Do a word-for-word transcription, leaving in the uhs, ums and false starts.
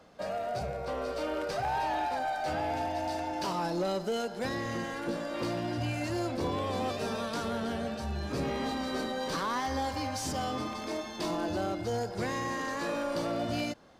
I love the ground you walk on. I love you so. I love the ground you